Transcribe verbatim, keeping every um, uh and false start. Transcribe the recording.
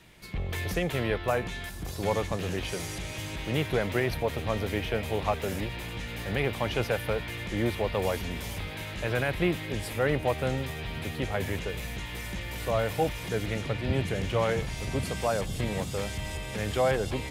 The same can be applied to water conservation. We need to embrace water conservation wholeheartedly and make a conscious effort to use water wisely. As an athlete, it's very important to keep hydrated. So I hope that we can continue to enjoy a good supply of clean water and enjoy a good